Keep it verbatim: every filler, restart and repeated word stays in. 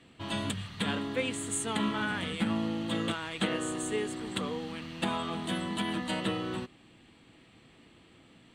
Gotta face this on my own. Well, I guess this is growing up.